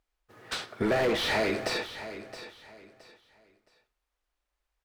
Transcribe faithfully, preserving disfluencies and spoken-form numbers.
Wijsheid.